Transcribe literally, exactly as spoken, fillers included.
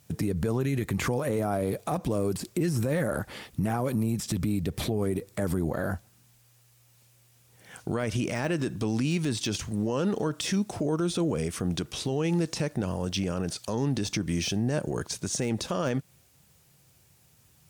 The ability to control A I uploads is there. Now it needs to be deployed everywhere. Right. He added that Believe is just one or two quarters away from deploying the technology on its own distribution networks. At the same time,